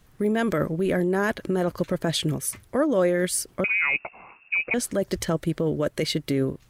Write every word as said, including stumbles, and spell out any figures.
Remember, we are not medical professionals or lawyers or just like to tell people what they should do